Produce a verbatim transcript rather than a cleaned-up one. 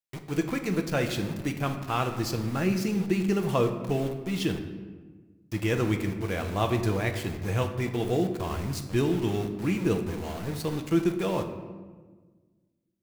with a quick invitation to become part of this amazing beacon of hope called Vision. Together we can put our love into action to help people of all kinds build or rebuild their lives on the truth of God.